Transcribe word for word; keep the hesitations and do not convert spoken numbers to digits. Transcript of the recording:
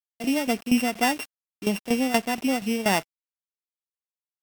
de quinze pals i espessa de cable o fibrat.